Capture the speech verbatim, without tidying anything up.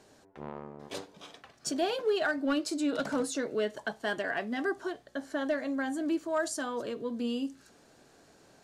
Today we are going to do a coaster with a feather. I've never put a feather in resin before, so it will be